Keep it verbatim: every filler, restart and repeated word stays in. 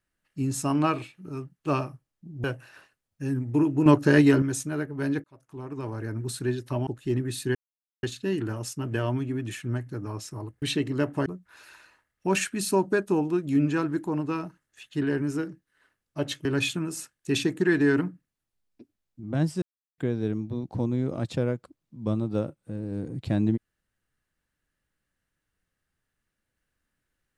insanlar da bu, bu noktaya gelmesine de bence katkıları da var. Yani bu süreci tamam çok yeni bir süreç değil de aslında devamı gibi düşünmek de daha sağlıklı bir şekilde paylaşılır. Hoş bir sohbet oldu. Güncel bir konuda fikirlerinizi açık paylaştınız. Teşekkür ediyorum. Ben size teşekkür ederim. Bu konuyu açarak bana da e, kendimi